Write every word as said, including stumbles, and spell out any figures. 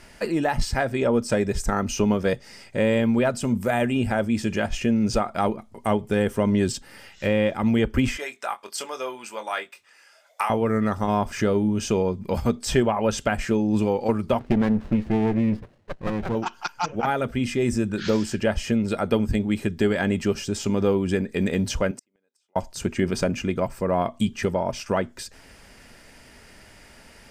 Slightly less heavy, I would say, this time, some of it. Um, we had some very heavy suggestions out, out there from yous, uh, and we appreciate that, but some of those were like hour and a half shows or, or two hour specials or, or a documentary series. Uh, so while I appreciated those suggestions, I don't think we could do it any justice, some of those in, in, in twenty minute slots, which we've essentially got for our each of our strikes.